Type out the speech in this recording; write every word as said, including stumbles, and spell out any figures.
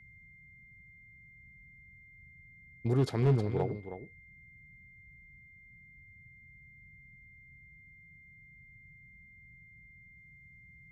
물을 잡는 정도라고? 정도라고?